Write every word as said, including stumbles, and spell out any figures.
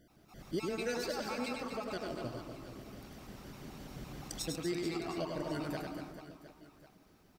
yang dirasa ini merupakan Allah. Seperti Allah permankan